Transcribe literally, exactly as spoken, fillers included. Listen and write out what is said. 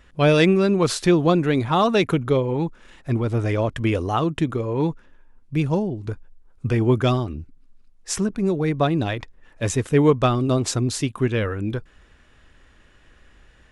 While England was still wondering how they could go, and whether they ought to be allowed to go, behold, they were gone, slipping away by night, as if they were bound on some secret errand.